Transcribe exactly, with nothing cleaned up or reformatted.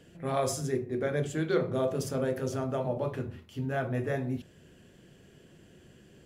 rahatsız etti. Ben hep söylüyorum, Galatasaray kazandı ama bakın kimler neden